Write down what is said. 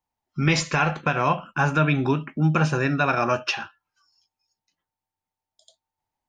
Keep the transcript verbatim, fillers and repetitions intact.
Més tard, però, ha esdevingut un precedent de la Garrotxa.